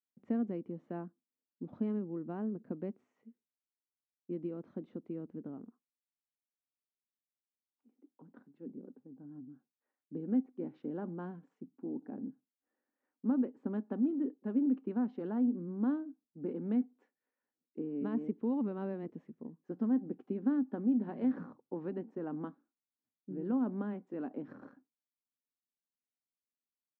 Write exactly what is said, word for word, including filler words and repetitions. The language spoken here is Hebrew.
עצרת זה הייתי עושה, מוחי המבולבל מקבץ ידיעות חדשותיות ודרמה. ידיעות חדשותיות ודרמה. באמת, כי השאלה מה הסיפור כאן. מה, זאת אומרת, תמיד, תמיד בכתיבה, השאלה היא מה באמת... מה הסיפור ומה באמת הסיפור. זאת אומרת, בכתיבה תמיד האיך עובד אצל המה, ולא המה אצל האיך.